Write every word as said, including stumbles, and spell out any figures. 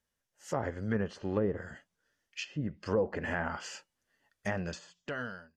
Five minutes later, she broke in half, and the stern